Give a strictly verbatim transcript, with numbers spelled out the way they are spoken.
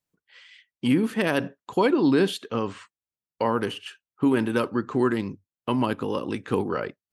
you've had quite a list of artists who ended up recording a Michael Utley co-write.